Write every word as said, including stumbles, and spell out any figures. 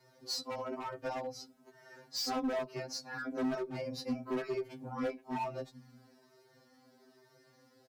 installing our bells. Some buckets have the note names engraved right on it.